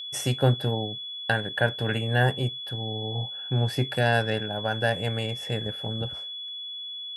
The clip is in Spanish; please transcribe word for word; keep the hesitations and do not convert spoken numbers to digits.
Sí, con tu ah, cartulina y tu música de la banda M S de fondo.